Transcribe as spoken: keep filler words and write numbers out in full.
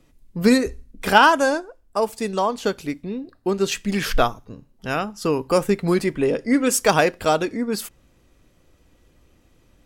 will gerade auf den Launcher klicken und das Spiel starten. Ja, so, Gothic Multiplayer. Übelst gehypt gerade, übelst